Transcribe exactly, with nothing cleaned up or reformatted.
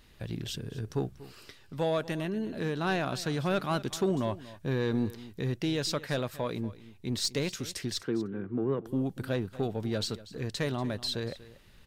på. Hvor den anden øh, lejr altså i højere grad betoner øh, øh, det, jeg så kalder for en, en statustilskrivende måde at bruge begrebet på, hvor vi altså øh, taler om, at øh,